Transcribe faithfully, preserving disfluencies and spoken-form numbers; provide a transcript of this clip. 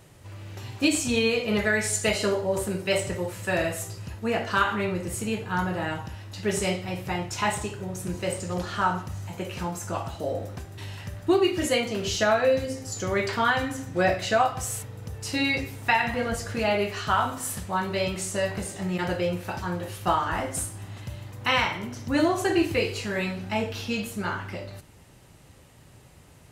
This year, in a very special Awesome Festival first, we are partnering with the City of Armidale to present a fantastic Awesome Festival hub at the Kelmscott Hall. We'll be presenting shows, story times, workshops, two fabulous creative hubs, one being circus and the other being for under fives. And we'll also be featuring a kids market